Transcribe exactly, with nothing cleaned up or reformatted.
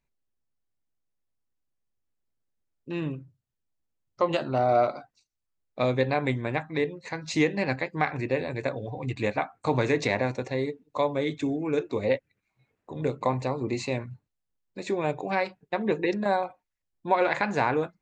Ừm, công nhận là ở Việt Nam mình mà nhắc đến kháng chiến hay là cách mạng gì đấy là người ta ủng hộ nhiệt liệt lắm, không phải giới trẻ đâu, tôi thấy có mấy chú lớn tuổi ấy, cũng được con cháu rủ đi xem. Nói chung là cũng hay, nhắm được đến, a, mọi loại khán giả luôn.